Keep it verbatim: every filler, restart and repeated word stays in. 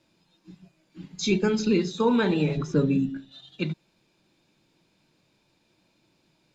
Chickens lay so many eggs a week. It